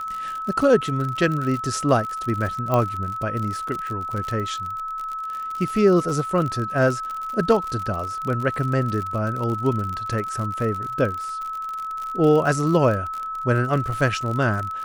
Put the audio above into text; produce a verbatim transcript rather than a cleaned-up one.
A clergyman generally dislikes to be met in argument by any scriptural quotation. He feels as affronted as a doctor does when recommended by an old woman to take some favourite dose, or as a lawyer when an unprofessional man